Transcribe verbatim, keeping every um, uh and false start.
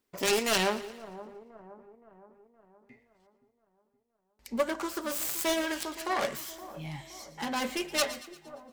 Zeynep. Well, of course, it was Sarah Little Toys. Yes. And I think that